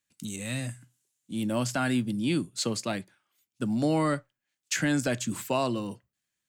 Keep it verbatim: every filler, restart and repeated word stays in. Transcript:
Yeah. You know, it's not even you. So it's like the more trends that you follow,